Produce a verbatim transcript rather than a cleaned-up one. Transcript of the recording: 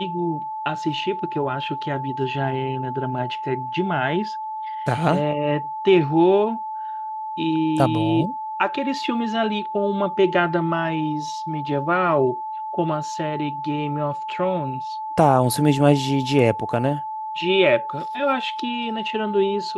consigo assistir, porque eu acho que a vida já é, né, dramática demais. Tá, É terror tá e bom. aqueles filmes ali com uma pegada mais medieval, como a série Game of Thrones, Tá, uns filmes mais de, de época, né? de época. Eu acho que, né, tirando isso.